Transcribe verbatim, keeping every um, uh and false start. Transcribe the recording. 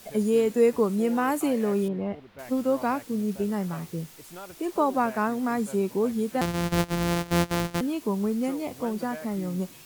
အရေးအသွေးကိုမြင်မားစေလိုရင်လည်းသူတို့ကကူညီပေးနိုင်ပါခြင်းတင်ပေါ်ပါကောင်းမှရေကိုရေတက်မြစ်ကိုငွေညံ့ညက်ကုန်ကြခံရုံနဲ့